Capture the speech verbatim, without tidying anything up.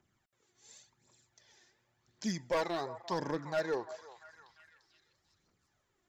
Ты баран, Тор Рагнарёк.